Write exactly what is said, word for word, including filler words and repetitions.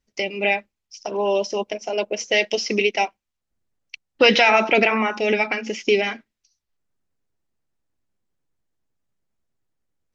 settembre. Stavo, stavo pensando a queste possibilità. Tu hai già programmato le vacanze estive?